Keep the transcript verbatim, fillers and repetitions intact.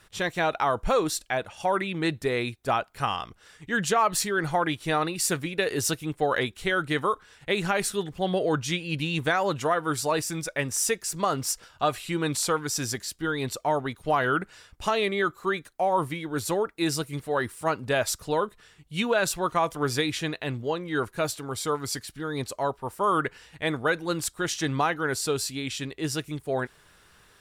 check out our post at hardy midday dot com. Your jobs here in Hardy County: Savita is looking for a caregiver, a high school diploma or G E D, valid driver's license, and six months of human services experience are required. Pioneer Creek R V Resort is looking for a front desk clerk. U S work authorization and one year of customer service experience are preferred. And Redlands Christian Migrant Association is looking for an